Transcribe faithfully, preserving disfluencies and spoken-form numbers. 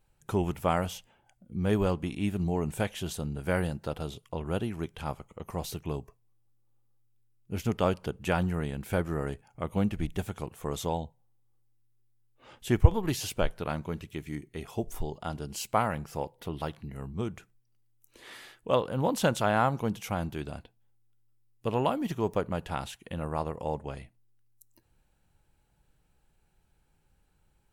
COVID virus may well be even more infectious than the variant that has already wreaked havoc across the globe. There's no doubt that January and February are going to be difficult for us all. So you probably suspect that I'm going to give you a hopeful and inspiring thought to lighten your mood. Well, in one sense I am going to try and do that, but allow me to go about my task in a rather odd way.